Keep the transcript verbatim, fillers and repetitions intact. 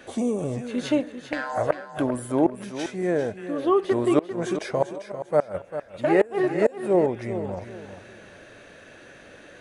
چی چی؟ اول دو زوج چیه؟ دو زوج دو زوج میشه چهار نفر. یه یه زوجیم ما.